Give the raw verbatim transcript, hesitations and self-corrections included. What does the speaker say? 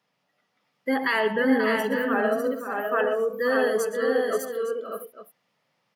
The album mostly follows follow the story of